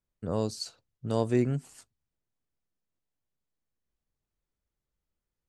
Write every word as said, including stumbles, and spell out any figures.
aus Norwegen.